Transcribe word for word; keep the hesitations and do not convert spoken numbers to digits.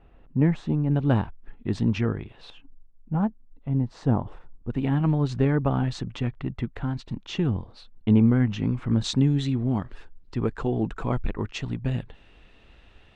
Nursing in the lap is injurious, not in itself, but the animal is thereby subjected to constant chills in emerging from a snoozy warmth to a cold carpet or chilly bed.